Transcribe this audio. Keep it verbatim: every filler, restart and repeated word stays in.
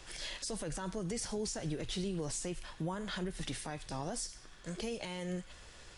So for example, this whole set you actually will save one hundred fifty-five dollars. Okay, and